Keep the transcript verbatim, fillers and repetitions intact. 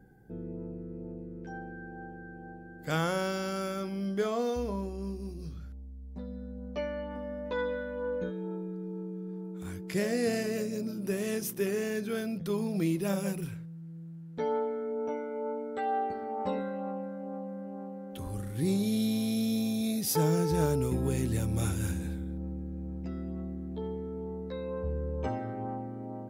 Cambio aquel destello en tu mirar, tu risa ya no huele a mar.